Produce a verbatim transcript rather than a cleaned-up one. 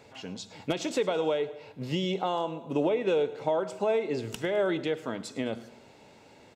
And I should say, by the way, the, um, the way the cards play is very different in a